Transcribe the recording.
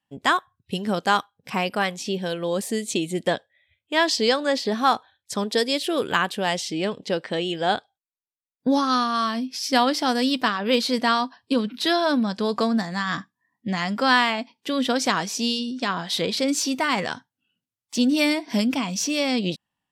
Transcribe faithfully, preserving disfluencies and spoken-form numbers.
刀、平口刀、开罐器和螺丝起子等，要使用的时候从折叠处拉出来使用就可以了。哇，小小的一把瑞士刀有这么多功能啊，难怪助手小希要随身携带了。今天很感谢与